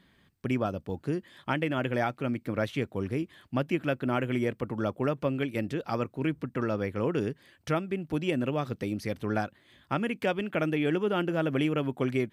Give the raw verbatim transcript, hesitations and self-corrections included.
பிடிவாத போக்கு, அண்டை நாடுகளை ஆக்கிரமிக்கும் ரஷ்ய கொள்கை, மத்திய கிழக்கு நாடுகளில் ஏற்பட்டுள்ள குழப்பங்கள் என்று அவர் குறிப்பிட்டுள்ளவைகளோடு ட்ரம்பின் புதிய நிர்வாகத்தையும் சேர்த்துள்ளார். அமெரிக்காவின் கடந்த எழுபது ஆண்டுகால வெளியுறவு கொள்கையை